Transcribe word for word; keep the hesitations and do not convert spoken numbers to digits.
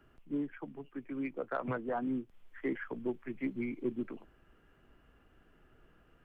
যে সভ্য পৃথিবীর কথা আমরা জানি, সেই সভ্য পৃথিবী এ দুটো